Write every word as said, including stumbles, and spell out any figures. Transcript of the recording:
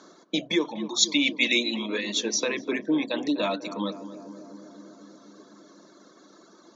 I biocombustibili, invece, sarebbero i primi candidati come